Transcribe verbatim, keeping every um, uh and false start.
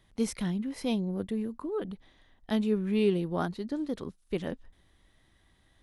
This kind of thing will do you good, and you really wanted a little fillip."